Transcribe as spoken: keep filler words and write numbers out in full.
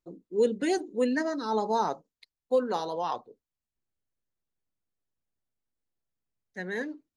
والبيض واللبن على بعض، كله على بعضه. تمام.